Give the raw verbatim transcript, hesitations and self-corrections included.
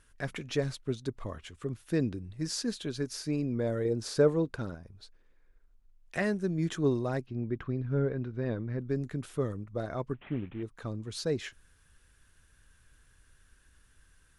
After Jasper's departure from Findon, his sisters had seen Marian several times, and the mutual liking between her and them had been confirmed by opportunity of conversation.